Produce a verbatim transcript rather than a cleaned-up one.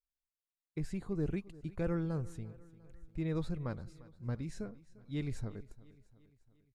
Es hijo de Rick y Carol Lansing. Tiene dos hermanas, Marissa y Elizabeth.